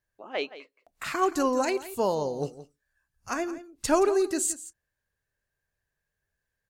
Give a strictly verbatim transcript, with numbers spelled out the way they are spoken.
Like? How delightful! I'm totally dis-